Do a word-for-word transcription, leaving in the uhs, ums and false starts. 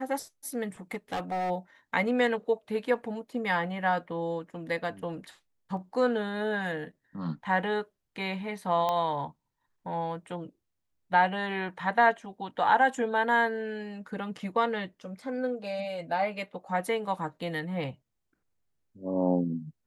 찾았으면 좋겠다. 뭐 아니면은 꼭 대기업 법무팀이 아니라도 좀 내가 음, 좀 접근을 음, 다르게 해서 어, 좀 나를 받아주고 또 알아줄 만한 그런 기관을 좀 찾는 게 나에게 또 과제인 것 같기는 해. 어,